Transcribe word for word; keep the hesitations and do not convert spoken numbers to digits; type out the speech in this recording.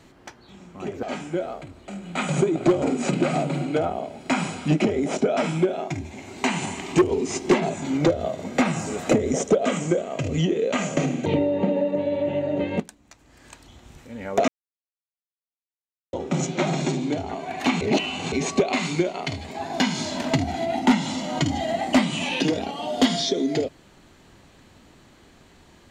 Like that. Now, say don't stop now. You can't stop now. Don't stop now. Can't stop now. Yeah. Anyhow, don't stop now. Can't stop now. Show up.